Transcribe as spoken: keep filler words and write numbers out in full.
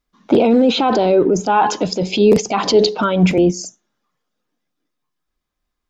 The only shadow was that of the few scattered pine trees.